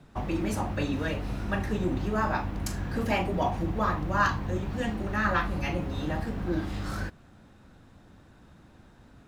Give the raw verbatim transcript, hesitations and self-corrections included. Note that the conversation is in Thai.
ปีไม่สองปีเว้ยมันคืออยู่ที่ว่าแบบคือแฟนกูบอกทุกวันว่าเอ้ยเพื่อนกูน่ารักอย่างนั้นอย่างนี้แล้วคือกู